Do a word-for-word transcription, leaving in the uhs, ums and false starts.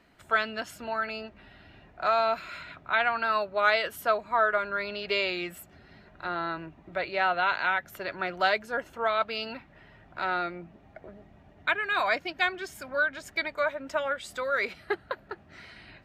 friend this morning. Uh, I don't know why it's so hard on rainy days. Um, but yeah, that accident, my legs are throbbing. Um, I don't know. I think I'm just, we're just going to go ahead and tell our story.